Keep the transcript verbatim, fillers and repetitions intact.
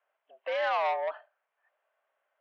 Bill.